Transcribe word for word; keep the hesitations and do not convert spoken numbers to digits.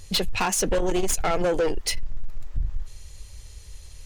of possibilities on the loot.